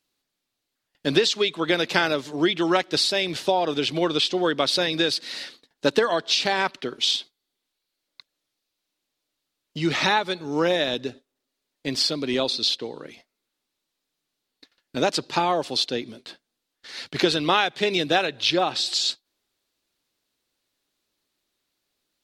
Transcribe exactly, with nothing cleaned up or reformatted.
And this week we're going to kind of redirect the same thought of there's more to the story by saying this, that there are chapters you haven't read in somebody else's story. Now that's a powerful statement, because in my opinion that adjusts